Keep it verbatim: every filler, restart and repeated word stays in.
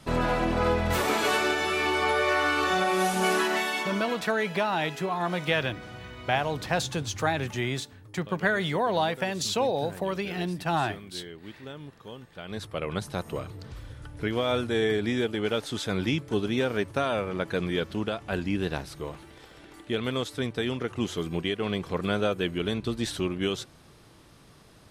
The Military Guide to Armageddon. Battle-tested strategies to prepare your life and soul for the end times. Rival de líder liberal Susan Lee podría retar la candidatura al liderazgo. Y al menos treinta y un reclusos murieron en jornada de violentos disturbios